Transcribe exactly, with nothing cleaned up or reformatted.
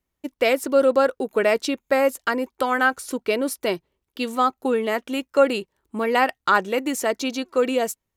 तेच बरोबर उकड्याची पेज आनी तोंडाक सुकें नुस्तें किंवा कुळण्यांतली कडी म्हणल्यार आदले दिसाची जी कडी आस